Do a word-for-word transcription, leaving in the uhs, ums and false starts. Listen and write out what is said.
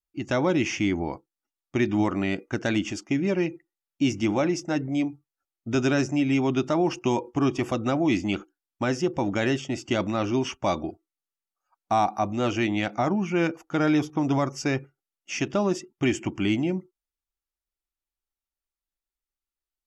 и товарищи его, придворные католической веры, издевались над ним, да дразнили его до того, что против одного из них Мазепа в горячности обнажил шпагу, а обнажение оружия в королевском дворце считалось преступлением